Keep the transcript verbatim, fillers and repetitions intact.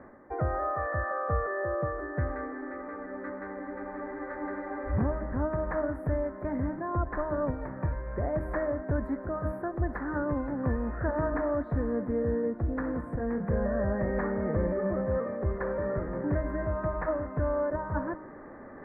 तुझको समझाऊं खामोश दिल की सदाएं।